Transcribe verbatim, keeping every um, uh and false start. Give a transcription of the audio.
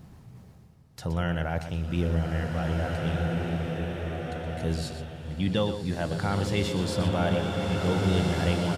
to learn that I can't be around everybody. I can't, because you dope, you have a conversation with somebody, you go good, and how they want